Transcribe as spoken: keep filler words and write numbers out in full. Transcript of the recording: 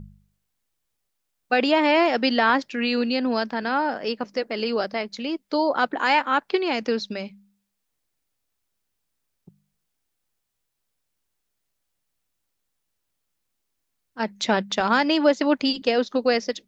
बढ़िया है। अभी लास्ट रियूनियन हुआ था ना, एक हफ्ते पहले ही हुआ था एक्चुअली। तो आप आया, आप क्यों नहीं आए थे उसमें? अच्छा अच्छा, हाँ नहीं वैसे वो ठीक है, उसको कोई ऐसे